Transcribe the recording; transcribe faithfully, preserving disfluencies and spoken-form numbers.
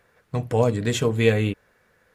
Não pode, deixa eu ver aí.